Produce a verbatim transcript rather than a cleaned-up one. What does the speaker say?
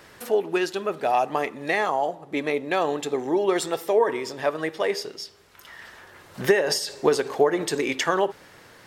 The manifold wisdom of God might now be made known to the rulers and authorities in heavenly places. This was according to the eternal